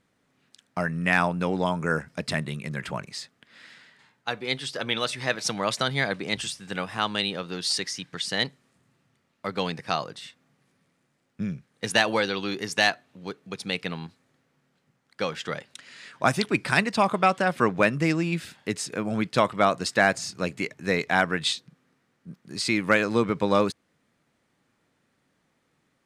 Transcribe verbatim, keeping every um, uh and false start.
are now no longer attending in their twenties. I'd be interested. I mean, unless you have it somewhere else down here, I'd be interested to know how many of those sixty percent are going to college. Mm. Is that where they're lo- is that what, what's making them go astray? Well, I think we kind of talk about that for when they leave. It's when we talk about the stats, like the they average, see right a little bit below